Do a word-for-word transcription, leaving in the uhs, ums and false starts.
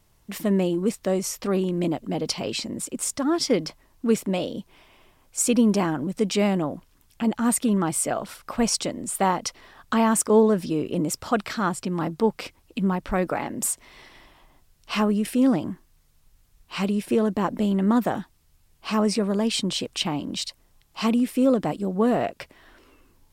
for me with those three-minute meditations. It started with me sitting down with a journal and asking myself questions that I ask all of you in this podcast, in my book, in my programs. How are you feeling? How do you feel about being a mother? How has your relationship changed? How do you feel about your work?